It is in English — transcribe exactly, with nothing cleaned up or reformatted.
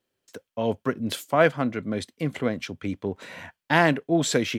of Britain's five hundred most influential people, and also she